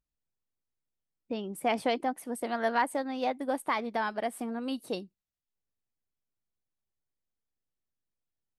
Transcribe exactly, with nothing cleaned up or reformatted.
Sim, você achou então que se você me levasse eu não ia gostar de dar um abracinho no Mickey?